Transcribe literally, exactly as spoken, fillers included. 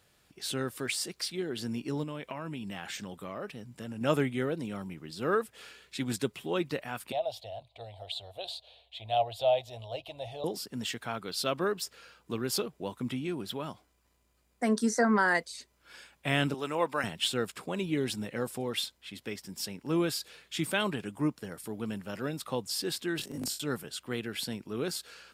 He served for six years in the Illinois Army National Guard and then another year in the Army Reserve. She was deployed to Afghanistan during her service. She now resides in Lake in the Hills in the Chicago suburbs. Larissa, welcome to you as well. Thank you so much. And Lenore Branch served twenty years in the Air Force. She's based in Saint Louis. She founded a group there for women veterans called Sisters in Service, Greater Saint Louis.